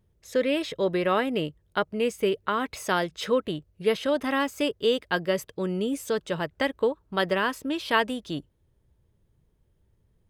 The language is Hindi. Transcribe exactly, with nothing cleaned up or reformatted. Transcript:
सुरेश ओबेरॉय ने अपने से आठ साल छोटी यशोधरा से एक अगस्त उन्नीस सौ चौहत्तर को मद्रास में शादी की।